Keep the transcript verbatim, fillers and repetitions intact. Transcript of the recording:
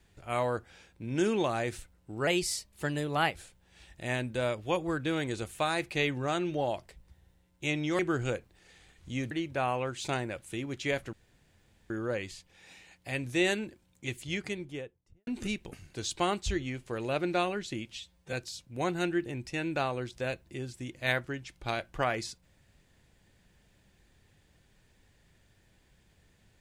our New Life Race for New Life. And uh, what we're doing is a five K run walk in your neighborhood. You thirty dollars sign-up fee, which you have to race. And then if you can get ten people to sponsor you for eleven dollars each, that's one hundred ten dollars. That is the average pi- price